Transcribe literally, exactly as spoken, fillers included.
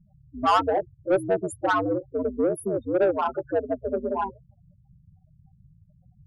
நாங்கள் உஸ்பெகிஸ்தானில் ஒரு தேசிய வீரராக கருதப்படுகிறார்.